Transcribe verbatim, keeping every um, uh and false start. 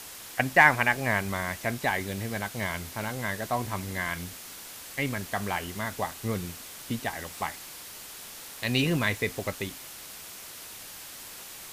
ฉันจ้างพนักงานมาฉันจ่ายเงินให้พนักงานพนักงานก็ต้องทำงานให้มันกำไรมากกว่าเงินที่จ่ายลงไปอันนี้คือ mindset ปกติ